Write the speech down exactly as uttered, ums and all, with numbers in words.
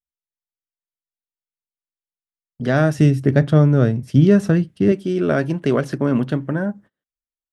Ya, sí, te cacho a dónde voy. Sí, ya sabéis que aquí en la quinta igual se come mucha empanada.